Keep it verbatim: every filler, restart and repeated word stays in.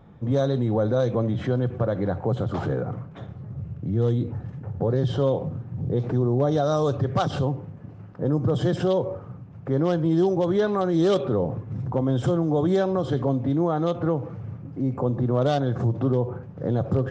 En igualdad de condiciones para que las cosas sucedan. Y hoy, por eso, es que Uruguay ha dado este paso en un proceso que no es ni de un gobierno ni de otro. Comenzó en un gobierno, se continúa en otro y continuará en el futuro en las próximas.